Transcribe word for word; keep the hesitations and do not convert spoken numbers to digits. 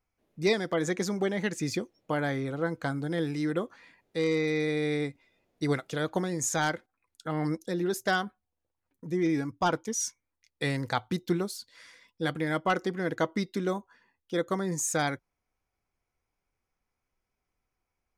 Bien, me parece que es un buen ejercicio para ir arrancando en el libro. Eh, y bueno, quiero comenzar. Um, el libro está dividido en partes, en capítulos. En la primera parte y primer capítulo, quiero comenzar